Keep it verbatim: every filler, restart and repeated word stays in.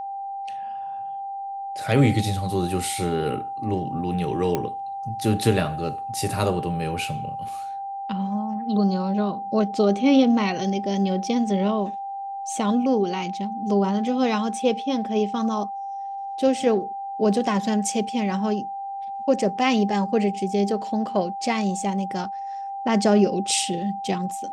还有一个经常做的就是卤卤牛肉了，就这两个，其他的我都没有什么。哦，卤牛肉，我昨天也买了那个牛腱子肉，想卤来着。卤完了之后，然后切片可以放到，就是我就打算切片，然后或者拌一拌，或者直接就空口蘸一下那个辣椒油吃，这样子。